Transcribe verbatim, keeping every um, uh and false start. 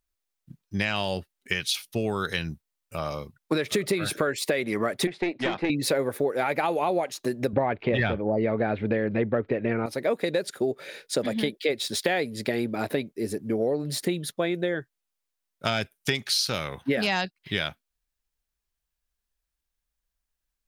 now it's four and uh well there's two teams per stadium, right? Two, two yeah. teams over four. Like I, I watched the, the broadcast yeah. of it while y'all guys were there, and they broke that down. I was like, okay, that's cool. So if mm-hmm. I can't catch the Stallions game, I think is it New Orleans teams playing there? I think so. Yeah, yeah, yeah.